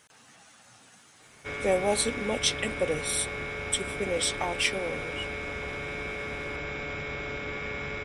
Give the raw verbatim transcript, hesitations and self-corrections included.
There wasn't much impetus to finish our chores.